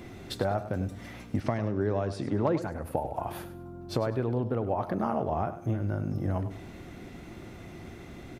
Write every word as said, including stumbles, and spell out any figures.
step, and you finally realize that your leg's not going to fall off. So I did a little bit of walking, not a lot, and then, you know,